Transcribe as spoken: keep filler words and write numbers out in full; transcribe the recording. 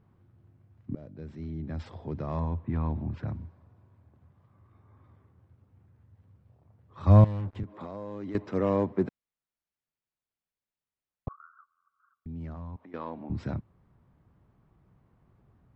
بعد از این از خدا بیاموزم. خاک پای تو را به دنیا بیاموزم.